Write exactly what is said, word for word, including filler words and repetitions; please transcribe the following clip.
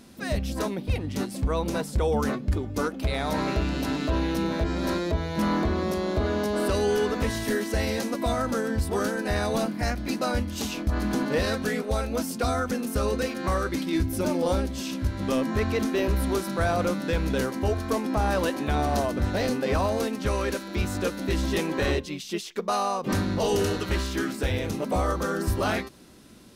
Fetch some hinges from a store in Cooper County. So the fishers and the farmers were now a happy bunch. Everyone was starving, so they barbecued some lunch. The picket fence was proud of them, their folk from Pilot Knob, and they all enjoyed a feast of fish and veggie shish kebab. Oh, the fishers and the farmers like